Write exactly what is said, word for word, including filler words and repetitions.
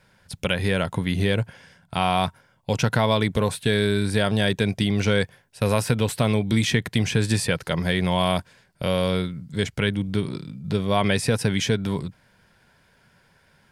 z prehier ako výhier a očakávali proste zjavne aj ten tým, že sa zase dostanú bližšie k tým šesťdesiatkam, hej, no a uh, vieš, prejdú d- dva mesiace, vyše dv-